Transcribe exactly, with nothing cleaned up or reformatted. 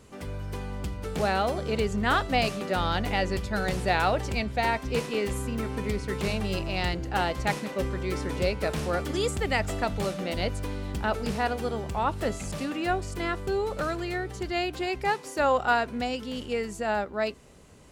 Well, it is not Maggie Dawn, as it turns out. In fact, it is senior producer Jamie and uh, technical producer Jacob for at least the next couple of minutes. Uh, we had a little office studio snafu earlier today, Jacob. So uh, Maggie is uh, right